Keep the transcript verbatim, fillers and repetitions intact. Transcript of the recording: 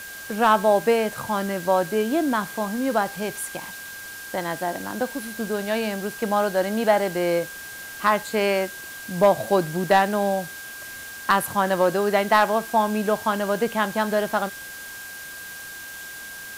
روابط، خانواده، یه مفاهیمی رو باید حفظ کرد به نظر من، به خصوص تو دنیای امروز که ما رو داره میبره به هرچه با خود بودن و از خانواده بودن، در واقع فامیل و خانواده کم کم داره فقط